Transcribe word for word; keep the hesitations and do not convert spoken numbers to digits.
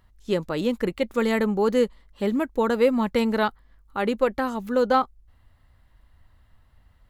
என் பையன் கிரிக்கெட் விளையாடும் போது ஹெல்மெட் போடவே மாட்டேங்கிறான். அடிபட்டா அவ்ளோ தான்.